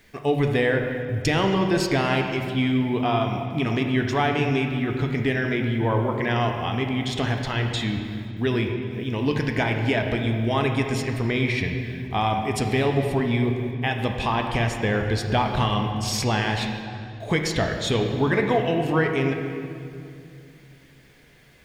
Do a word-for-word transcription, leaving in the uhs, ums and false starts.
over there. Download this guide if you, um, you know, maybe you're driving, maybe you're cooking dinner, maybe you are working out, uh, maybe you just don't have time to really, you know, look at the guide yet, but you want to get this information. Um, it's available for you at thepodcasttherapist.com slash quick start. So we're going to go over it in